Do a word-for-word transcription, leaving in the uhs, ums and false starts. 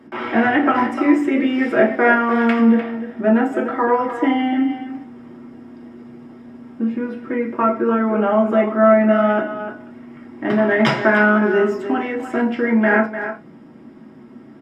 And then I found two C Ds. I found Vanessa Carlton. She was pretty popular when I was like growing up. And then I found this twentieth Century Mass